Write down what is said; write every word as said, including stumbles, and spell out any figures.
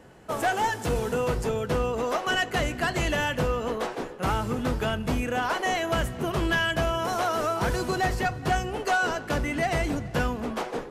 चला जोडो जोडो मन कై కదిలాడో రాహుల్ గాంధీ రానే వస్తున్నాడో అడుగుల శబ్దంగా కదిలే యుద్ధం